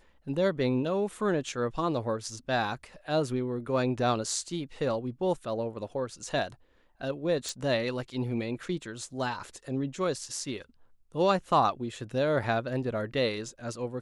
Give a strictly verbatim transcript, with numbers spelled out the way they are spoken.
and there being no furniture upon the horse's back, as we were going down a steep hill, we both fell over the horse's head, at which they, like inhumane creatures, laughed, and rejoiced to see it. Though I thought we should there have ended our days, as over